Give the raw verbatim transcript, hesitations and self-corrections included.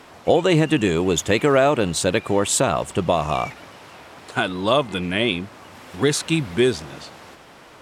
All they had to do was take her out and set a course south to Baja. I love the name. Risky business.